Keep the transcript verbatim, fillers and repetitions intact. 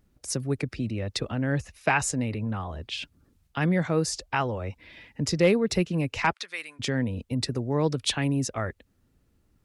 of Wikipedia to unearth fascinating knowledge. I'm your host, Alloy, and today we're taking a captivating journey into the world of Chinese art.